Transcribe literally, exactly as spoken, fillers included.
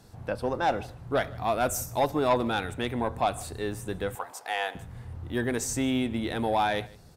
That's all that matters. Right. Uh, that's ultimately all that matters. Making more putts is the difference. And you're going to see the M O I